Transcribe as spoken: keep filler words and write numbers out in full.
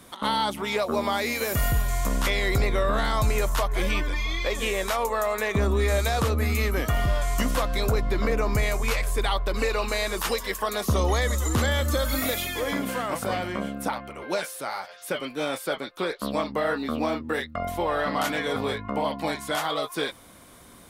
Eyes re-up with my even. Every nigga around me a fucking heathen. They getting over on niggas, we'll never be even. You fucking with the middleman, we exit out the middleman is wicked from the so every man tells the mission. Where you from, Savvy? Top of the west side. Seven guns, seven clips. One bird means one brick. Four of my niggas with ballpoints and hollow tip.